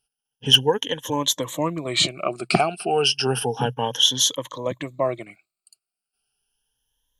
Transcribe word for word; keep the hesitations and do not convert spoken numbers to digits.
His work influenced the formulation of the Calmfors-Driffill hypothesis of collective bargaining.